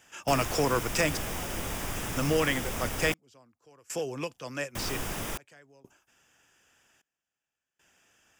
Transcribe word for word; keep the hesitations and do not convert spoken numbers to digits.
on a quarter of a tank. In the morning, my tank was on quarter full, and looked on that and said, okay, well,